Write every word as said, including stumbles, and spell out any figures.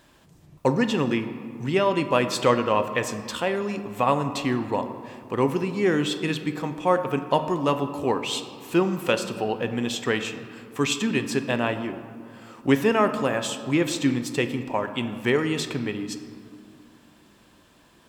Originally, Reality Bites started off as entirely volunteer-run, but over the years it has become part of an upper-level course, Film Festival Administration, for students at N I U. Within our class, we have students taking part in various committees